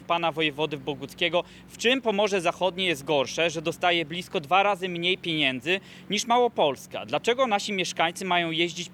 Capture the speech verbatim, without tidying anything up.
pana wojewody boguckiego. W czym Pomorze Zachodnie jest gorsze, że dostaje blisko dwa razy mniej pieniędzy niż Małopolska? Dlaczego nasi mieszkańcy mają jeździć